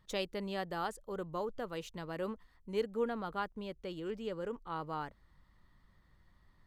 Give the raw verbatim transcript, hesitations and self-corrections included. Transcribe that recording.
சைதன்யா தாஸ் ஒரு பௌத்த வைஷ்ணவரும், நிர்குண மகாத்மியத்தை எழுதியவரும் ஆவார்.